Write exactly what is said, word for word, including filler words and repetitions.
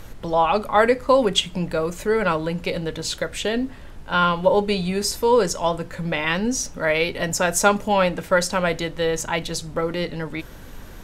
blog article, which you can go through, and I'll link it in the description. Um, what will be useful is all the commands, right? And so at some point, the first time I did this, I just wrote it in a re